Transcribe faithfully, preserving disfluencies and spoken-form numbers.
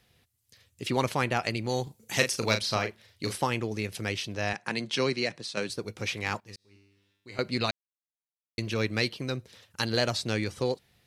If you want to find out any more, head to the website. You'll find all the information there, and enjoy the episodes that we're pushing out this week. We hope you like, enjoyed making them, and let us know your thoughts.